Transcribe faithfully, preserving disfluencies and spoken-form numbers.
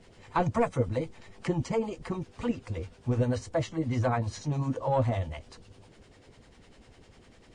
and preferably contain it completely with an especially designed snood or hairnet.